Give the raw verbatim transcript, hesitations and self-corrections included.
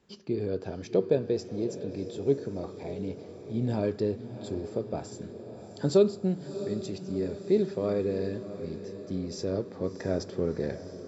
nicht gehört haben, stoppe am besten jetzt und geh zurück, um auch keine Inhalte zu verpassen. Ansonsten wünsche ich dir viel Freude mit dieser Podcast-Folge.